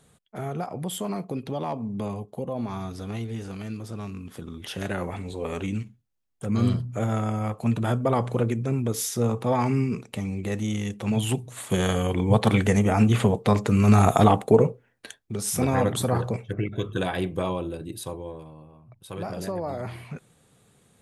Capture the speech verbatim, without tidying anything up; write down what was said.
آه لا، بص انا كنت بلعب كرة مع زمايلي زمان مثلا في الشارع واحنا صغيرين. تمام. امم. آه كنت بحب العب كرة جدا، بس آه طبعا كان جالي تمزق في الوتر الجانبي عندي، فبطلت ان انا العب كرة. بس ده انا شكلك بصراحة كنت كنت شكلك كنت لعيب بقى، ولا دي إصابة إصابة لا، ملاعب سواء. دي؟